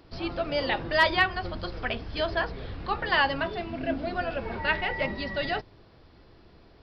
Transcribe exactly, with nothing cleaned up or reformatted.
Miren la playa, unas fotos preciosas. Cómprenla, además hay muy, muy buenos reportajes y aquí estoy yo.